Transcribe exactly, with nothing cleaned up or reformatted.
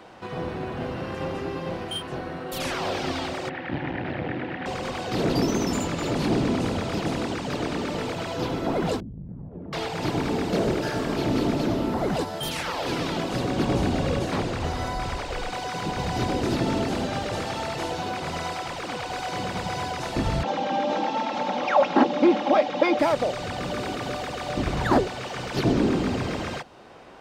Wait, be careful!